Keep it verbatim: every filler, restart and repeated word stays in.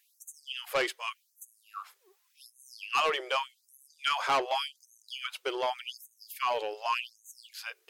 you know, Facebook. I don't even know know how long you know, it's been long. You followed a lot of things that